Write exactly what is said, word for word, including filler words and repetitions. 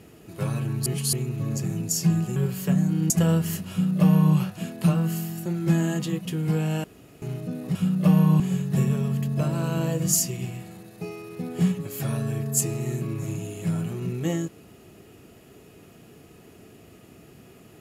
Bottoms, strings, and ceiling fan stuff. Oh, puff the magic dragon. Oh, lived by the sea and frolicked in the autumn mist.